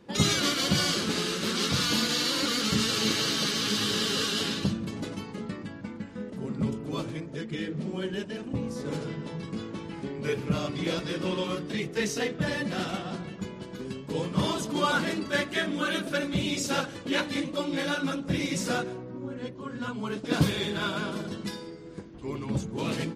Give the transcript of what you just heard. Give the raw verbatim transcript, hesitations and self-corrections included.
Conozco a gente que muere de risa, de rabia, de dolor, tristeza y pena. Conozco a gente que muere enfermiza y a quien con el alma en prisa muere con la muerte ajena. Conozco a gente